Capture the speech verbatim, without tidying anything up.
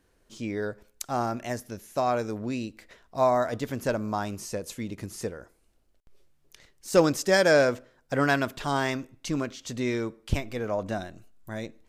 here um, as the thought of the week are a different set of mindsets for you to consider. So instead of, I don't have enough time, too much to do, can't get it all done, right?